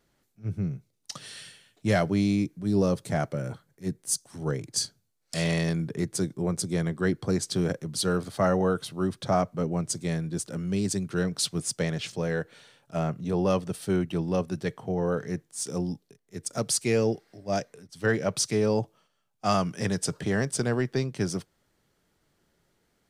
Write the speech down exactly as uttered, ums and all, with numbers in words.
Mm-hmm. Yeah, we we love Kappa. It's great. And it's, a, once again, a great place to observe the fireworks, rooftop, but once again, just amazing drinks with Spanish flair. Um, you'll love the food. You'll love the decor. It's a, it's upscale. It's very upscale um, in its appearance and everything because of